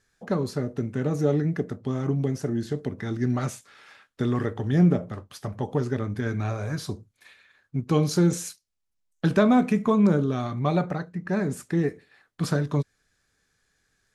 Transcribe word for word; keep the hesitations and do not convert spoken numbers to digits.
O sea, te enteras de alguien que te puede dar un buen servicio porque alguien más te lo recomienda, pero pues tampoco es garantía de nada eso. Entonces, el tema aquí con eh, la mala práctica es que pues el